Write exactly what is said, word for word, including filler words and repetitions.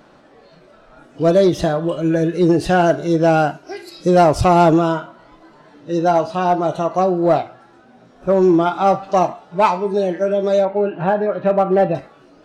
وليس الإنسان إذا إذا صام إذا صام تطوع ثم أفطر، بعض من العلماء يقول هذا يعتبر ندى